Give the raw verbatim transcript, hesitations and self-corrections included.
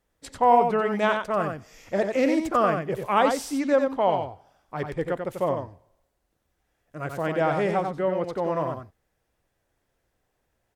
call during that time. At any time, if I see them call, I pick up the phone. And I find out, hey, how's it going? What's going on?